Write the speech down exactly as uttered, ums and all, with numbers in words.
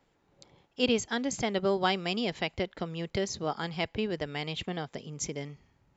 it is understandable why many affected commuters were unhappy with the management of the incident